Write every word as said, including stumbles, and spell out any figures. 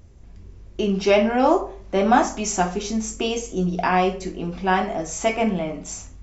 In general there must be sufficient space in the eye to implant a second lens